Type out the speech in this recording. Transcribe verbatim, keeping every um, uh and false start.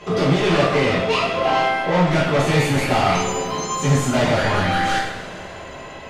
ちょっと見るだけ。音楽はセンスですか。センスないからね。